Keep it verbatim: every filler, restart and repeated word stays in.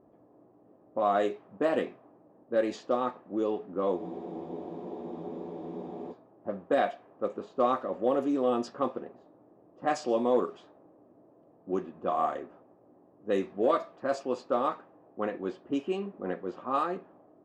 by betting that a stock will go, have bet that the stock of one of Elon's companies, Tesla Motors, would dive. They bought Tesla stock when it was peaking, when it was high,